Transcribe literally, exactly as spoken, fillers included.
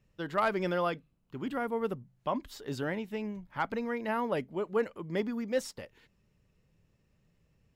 they're driving and they're like, did we drive over the bumps? Is there anything happening right now? Like, when, when maybe we missed it.